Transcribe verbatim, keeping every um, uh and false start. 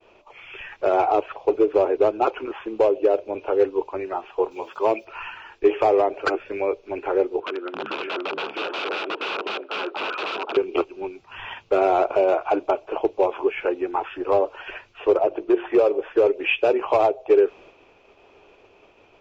از خود زاهدان نتونستیم بازگرد منتقل بکنیم، از هرمزگان یک فروند تونستیم منتقل بکنیم و البته خب بازگشایی مسیرها سرعت بسیار بسیار بیشتری خواهد گرفت.